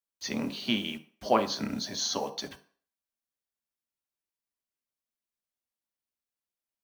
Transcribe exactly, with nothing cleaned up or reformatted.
Think he poisons his sword tip.